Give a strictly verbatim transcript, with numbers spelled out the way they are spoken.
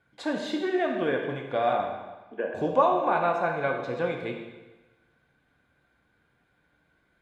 이천십일 년도에 보니까 네. 고바우 만화상이라고 제정이 돼